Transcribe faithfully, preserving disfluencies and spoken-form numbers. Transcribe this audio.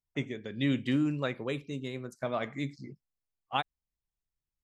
the new Dune like Awakening game that's coming. Like, I